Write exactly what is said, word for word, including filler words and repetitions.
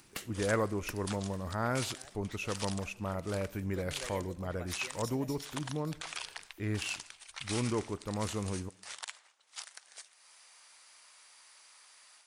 ugye eladósorban van a ház, pontosabban most már lehet, hogy mire ezt hallod, már el is adódott, úgymond, és gondolkodtam azon, hogy